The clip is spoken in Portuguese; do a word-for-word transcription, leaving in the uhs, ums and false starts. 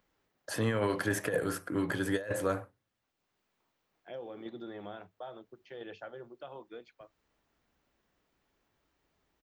Sim, o Chris, Ke- os- o Chris Guedes lá. É, o amigo do Neymar. Pá, não curtia ele, achava ele muito arrogante, pá.